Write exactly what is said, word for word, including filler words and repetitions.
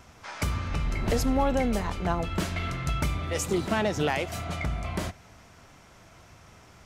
It's more than that now. The steel pan is life.